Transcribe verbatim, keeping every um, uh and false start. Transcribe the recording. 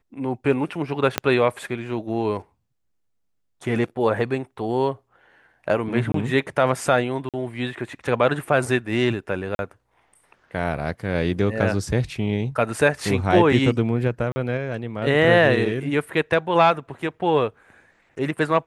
no penúltimo jogo das playoffs que ele jogou, que ele, pô, arrebentou. Era o mesmo Uhum. dia que tava saindo um vídeo que eu tinha que acabaram de fazer dele, tá ligado? Caraca, aí deu É, caso certinho, hein? cadê O certinho. Pô, hype, e todo mundo já tava, né, animado pra ver é, e ele. eu fiquei até bolado, porque, pô, ele fez uma